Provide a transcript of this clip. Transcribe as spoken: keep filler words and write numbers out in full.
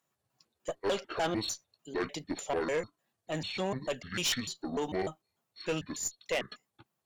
The alchemy is lighted with fire, and soon a delicious aroma fills the tent.